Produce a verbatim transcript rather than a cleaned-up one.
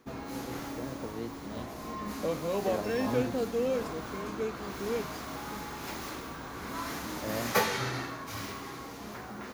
vezes, né? Aham, uhum, bota aí Libertadores, bota aí Libertadores. É.